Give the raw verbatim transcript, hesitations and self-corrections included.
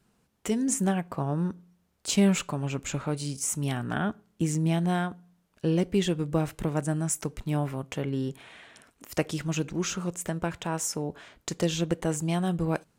Tym znakom ciężko może przechodzić zmiana i zmiana lepiej, żeby była wprowadzana stopniowo, czyli w takich może dłuższych odstępach czasu, czy też żeby ta zmiana była